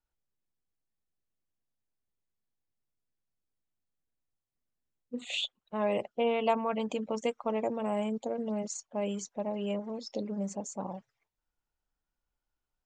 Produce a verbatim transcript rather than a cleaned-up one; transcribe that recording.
Ush, a ver, el amor en tiempos de cólera mar adentro no es país para viejos de lunes a sábado.